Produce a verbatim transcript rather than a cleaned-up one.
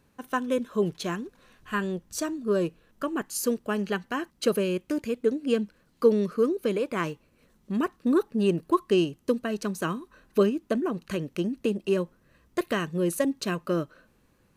vang lên hùng tráng, hàng trăm người có mặt xung quanh lăng Bác trở về tư thế đứng nghiêm, cùng hướng về lễ đài, mắt ngước nhìn quốc kỳ tung bay trong gió với tấm lòng thành kính tin yêu. Tất cả người dân chào cờ,